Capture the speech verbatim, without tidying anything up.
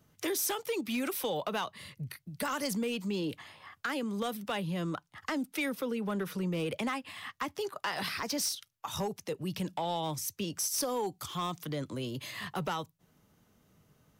There's something beautiful about God has made me. I am loved by him. I'm fearfully, wonderfully made. And I, I think I, I just hope that we can all speak so confidently about